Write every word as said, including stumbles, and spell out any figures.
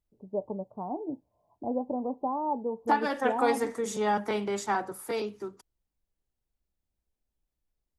se quiser comer carne, mas é frango assado. Frango Sabe outra assado, coisa que o Jean tem deixado feito?